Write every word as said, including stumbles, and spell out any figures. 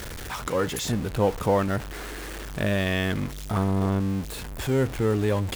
Oh, gorgeous. In the top corner. Um, and poor, poor Leon